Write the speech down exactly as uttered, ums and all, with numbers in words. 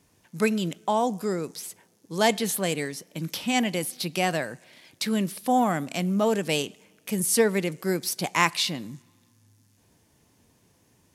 bringing all groups, legislators, and candidates together to inform and motivate conservative groups to action.